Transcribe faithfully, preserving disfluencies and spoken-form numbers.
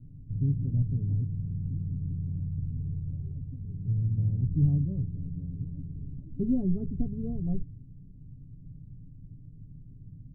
Do this for that sort of night. And uh, we'll see how it goes. But yeah, you like this type of video, like,